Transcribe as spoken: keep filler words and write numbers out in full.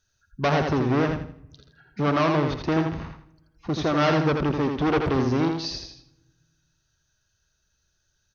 Barra T V, Jornal Novo Tempo, funcionários da Prefeitura presentes.